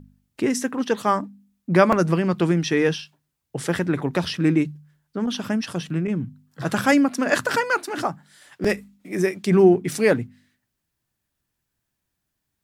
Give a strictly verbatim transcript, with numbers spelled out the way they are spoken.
כי ההסתכלות שלך, גם על הדברים הטובים שיש, הופכת לכל כך שלילית, זה אומר שהחיים שלך שליליים. אתה חי עם עצמך, איך אתה חי עם עצמך? וזה כאילו הפריע לי.